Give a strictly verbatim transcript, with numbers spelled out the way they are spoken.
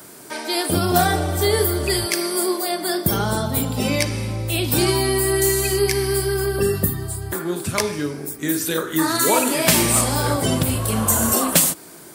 Just what to do when the calling here is you. What I will tell you is there is I one issue out there.